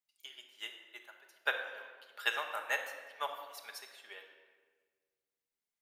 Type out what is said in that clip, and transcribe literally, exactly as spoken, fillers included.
Iridier est un petit papillon qui présente un net dimorphisme sexuel.